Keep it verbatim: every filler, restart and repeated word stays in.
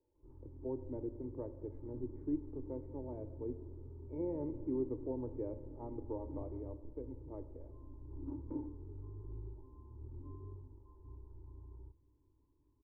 a sports medicine practitioner who treats professional athletes, and he was a former guest on the Brawn Body Alpha Fitness podcast.